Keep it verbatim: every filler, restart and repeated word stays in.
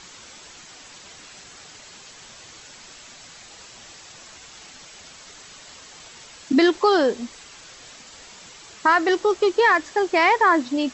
बिल्कुल। हाँ बिल्कुल, क्योंकि आजकल क्या है, राजनीति